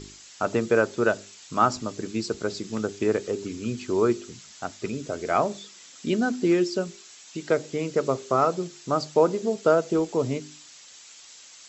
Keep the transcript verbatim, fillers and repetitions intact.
A temperatura máxima prevista para segunda-feira é de vinte e oito a trinta graus. E na terça fica quente e abafado, mas pode voltar a ter ocorrência